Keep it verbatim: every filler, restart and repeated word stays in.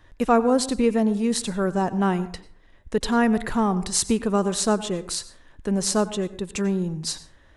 If I was to be of any use to her that night, the time had come to speak of other subjects than the subject of dreams.